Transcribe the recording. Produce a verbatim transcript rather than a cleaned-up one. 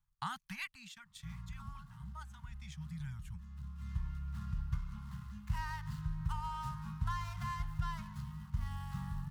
આ તે ટી-શર્ટ છે જે હું લાંબા સમયથી શોધી રહ્યો છું.